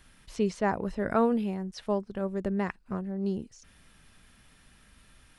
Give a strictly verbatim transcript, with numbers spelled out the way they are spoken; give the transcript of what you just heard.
She sat with her own hands folded over the mat on her knees.